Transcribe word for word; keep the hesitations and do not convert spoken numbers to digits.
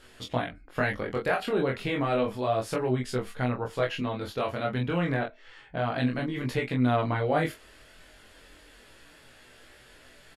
plan, frankly. But that's really what came out of uh, several weeks of kind of reflection on this stuff. And I've been doing that. Uh, and I'm even taking uh, my wife